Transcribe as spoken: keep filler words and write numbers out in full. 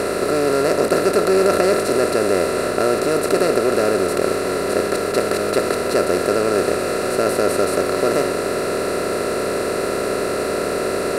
得早口になっちゃうんで、あの気をつけたいところであるんですけど、くちゃくちゃくちゃといったところで、さあさあさあさあ、ここね。